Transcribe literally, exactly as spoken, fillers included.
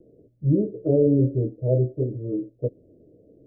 Youth-oriented Protestant groups